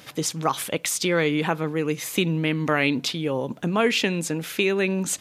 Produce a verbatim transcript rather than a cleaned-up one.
this rough exterior. You have a really thin membrane to your emotions and feelings.